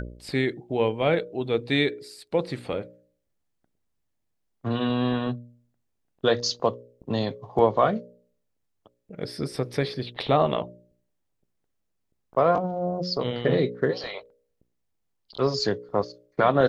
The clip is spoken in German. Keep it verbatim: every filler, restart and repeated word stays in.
C. Huawei oder D. Spotify? Hm, vielleicht Spot, nee, Huawei? Es ist tatsächlich Klarna. Was? Mhm. Okay, crazy. Das ist ja krass. Klarna